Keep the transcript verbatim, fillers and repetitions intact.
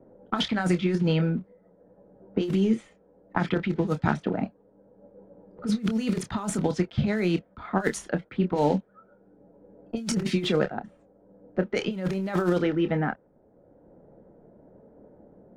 Ashkenazi Jews name babies after people who have passed away, because we believe it's possible to carry parts of people into the future with us, that they, you know, they never really leave in that